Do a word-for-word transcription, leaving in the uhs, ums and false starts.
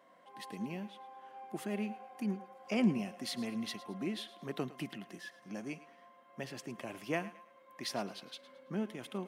της ταινίας, που φέρει την έννοια της σημερινής εκπομπής με τον τίτλο της, δηλαδή μέσα στην καρδιά της θάλασσας, με ό,τι αυτό